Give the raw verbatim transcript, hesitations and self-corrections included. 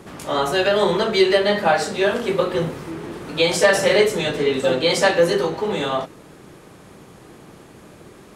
Ondan sonra ben onunla birilerine karşı diyorum ki bakın gençler seyretmiyor televizyon, gençler gazete okumuyor.